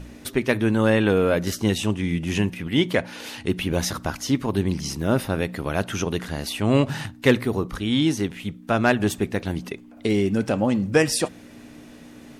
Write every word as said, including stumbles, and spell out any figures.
Spectacle de Noël à destination du, du jeune public. Et puis bah c'est reparti pour deux mille dix-neuf avec voilà toujours des créations, quelques reprises et puis pas mal de spectacles invités. Et notamment une belle surprise